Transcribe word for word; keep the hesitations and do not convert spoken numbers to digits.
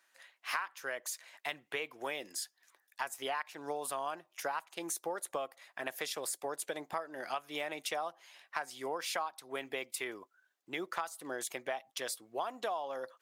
hat tricks, and big wins. As the action rolls on, DraftKings Sportsbook, an official sports betting partner of the N H L, has your shot to win big too. New customers can bet just one dollar